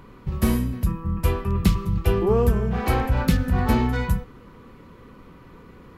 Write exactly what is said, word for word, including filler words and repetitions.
Whoa.